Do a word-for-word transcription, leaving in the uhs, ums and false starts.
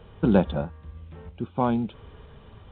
the letter to find